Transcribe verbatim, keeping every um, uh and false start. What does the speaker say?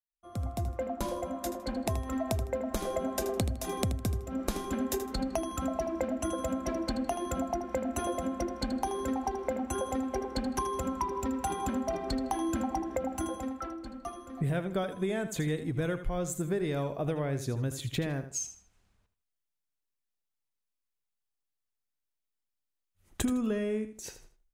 If you haven't got the answer yet, you better pause the video, otherwise you'll miss your chance. Too late.